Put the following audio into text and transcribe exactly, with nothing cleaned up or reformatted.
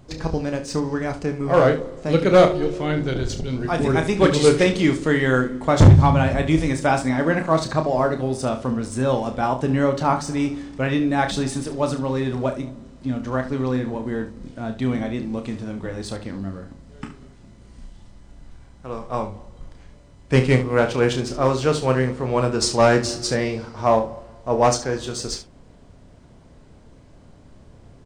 A couple minutes, so we're going to have to move on. All right, on. Look you. it up. You'll find that it's been recorded. I think, I think what you, thank you for your question and comment. I, I do think it's fascinating. I ran across a couple articles uh, from Brazil about the neurotoxicity, but I didn't actually, since it wasn't related to what, you know, directly related to what we were uh, doing, I didn't look into them greatly, so I can't remember. Hello. Um, thank you and congratulations. I was just wondering from one of the slides saying how ayahuasca is just as